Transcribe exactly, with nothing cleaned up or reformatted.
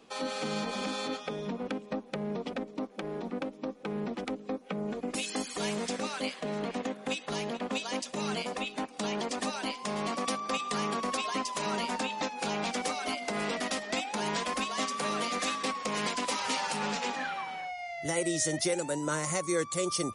Ladies and gentlemen, may I have your attention